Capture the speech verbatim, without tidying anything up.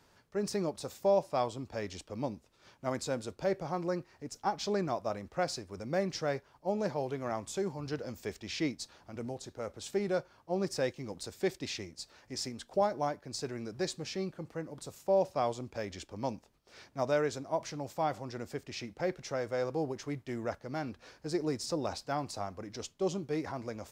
printing up to four thousand pages per month. Now in terms of paper handling, it's actually not that impressive, with the main tray only holding around two hundred fifty sheets and a multi-purpose feeder only taking up to fifty sheets. It seems quite light considering that this machine can print up to four thousand pages per month. Now there is an optional five hundred fifty sheet paper tray available, which we do recommend as it leads to less downtime, but it just doesn't beat handling a